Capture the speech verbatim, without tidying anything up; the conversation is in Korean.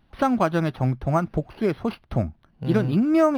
협상 과정에 정통한 복수의 소식통 이런 음. 익명